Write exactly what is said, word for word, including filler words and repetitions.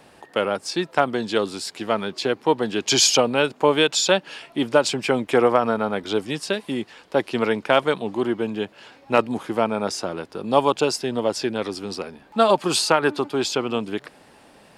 rekuperacji. Tam będzie odzyskiwane ciepło, będzie czyszczone powietrze i w dalszym ciągu kierowane na nagrzewnicę i takim rękawem u góry będzie nadmuchiwane na salę. To nowoczesne, innowacyjne rozwiązanie. No oprócz sali to tu jeszcze będą dwie